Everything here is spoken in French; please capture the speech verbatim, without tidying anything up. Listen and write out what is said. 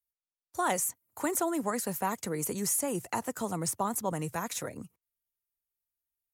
Plus, Quince only works with factories that use safe, ethical, and responsible manufacturing.